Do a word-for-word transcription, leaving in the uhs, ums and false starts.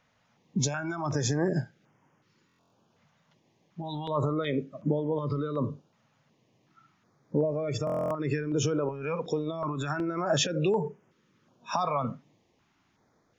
cehennem ateşini bol bol hatırlayın. Bol bol hatırlayalım. Allah Teala kitabı-ı Kerim'de şöyle buyuruyor. Kul nâru cehenneme eşeddu harran.